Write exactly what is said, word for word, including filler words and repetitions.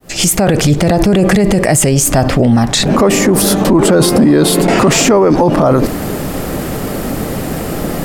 Historyk literatury, krytyk, eseista, tłumacz. Kościół współczesny jest kościołem opartym